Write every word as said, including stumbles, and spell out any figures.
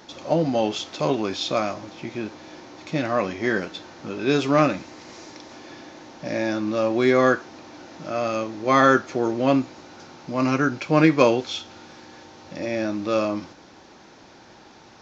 It's almost totally silent. You could, you can't hardly hear it, but it is running. And uh, we are uh, wired for one one hundred twenty volts, and um,